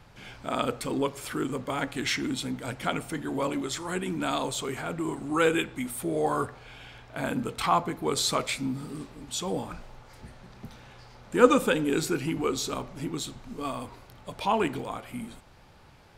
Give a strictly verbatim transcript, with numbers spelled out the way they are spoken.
uh, to look through the back issues, and I kind of figured, well, he was writing now, so he had to have read it before, and the topic was such and so on. The other thing is that he was uh, he was uh, a polyglot. He